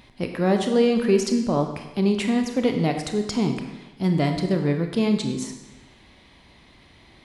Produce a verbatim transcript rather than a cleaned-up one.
It gradually increased in bulk, and he transferred it next to a tank, and then to the river Ganges.